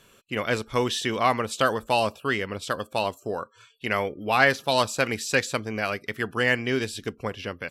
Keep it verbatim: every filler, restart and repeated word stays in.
you know, as opposed to, oh, I'm going to start with Fallout three, I'm going to start with Fallout four. You know, why is Fallout seventy-six something that, like, if you're brand new, this is a good point to jump in?